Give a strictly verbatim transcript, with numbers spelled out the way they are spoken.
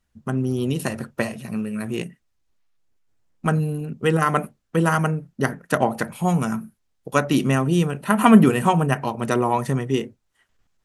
มันมีนิสัยแปลกๆอย่างหนึ่งนะพี่มันเวลามันเวลามันอยากจะออกจากห้องอะครับปกติแมวพี่มันถ้าถ้ามันอยู่ในห้องมันอยากออกมันจะร้องใช่ไหมพี่